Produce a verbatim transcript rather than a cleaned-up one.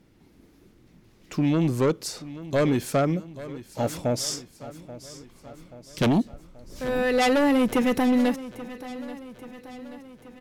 Tout le monde vote, hommes et femmes, en France. Camille ? euh, La loi elle a été faite en mille neuf cent...